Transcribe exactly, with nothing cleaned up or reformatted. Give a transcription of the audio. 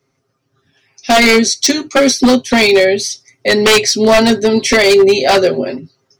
Hires two personal trainers and makes one of them train the other one.